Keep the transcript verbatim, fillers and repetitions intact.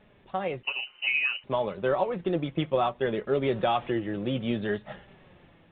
pie is smaller. There are always going to be people out there, the early adopters, your lead users,